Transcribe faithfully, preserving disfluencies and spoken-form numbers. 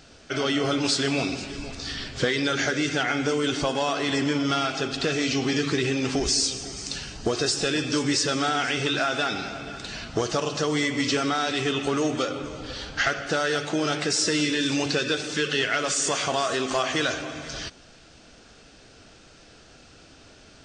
أيها المسلمون، فإن الحديث عن ذوي الفضائل مما تبتهج بذكره النفوس وتستلذ بسماعه الآذان وترتوي بجماله القلوب، حتى يكون كالسيل المتدفق على الصحراء القاحلة.